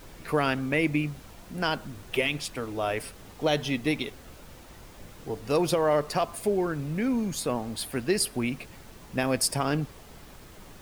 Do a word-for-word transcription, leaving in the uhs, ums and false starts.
Crime maybe, not gangster life. Glad you dig it. Well, those are our top four new songs for this week. Now it's time